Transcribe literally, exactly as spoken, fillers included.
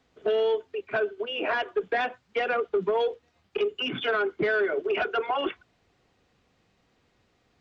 polls because we had the best get out the vote in Eastern Ontario. We had the most